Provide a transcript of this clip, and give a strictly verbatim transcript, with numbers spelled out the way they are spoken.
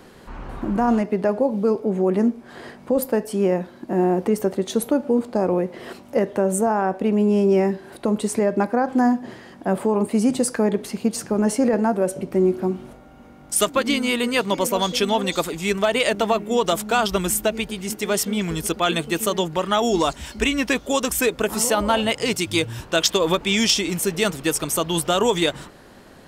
Данный педагог был уволен по статье триста тридцать шесть пункт два. Это за применение, в том числе однократное, форм физического или психического насилия над воспитанником. Совпадение или нет, но по словам чиновников, в январе этого года в каждом из ста пятидесяти восьми муниципальных детсадов Барнаула приняты кодексы профессиональной этики. Так что вопиющий инцидент в детском саду здоровья